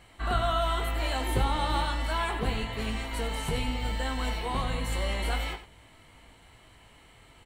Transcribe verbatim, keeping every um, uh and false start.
So sing them with voices of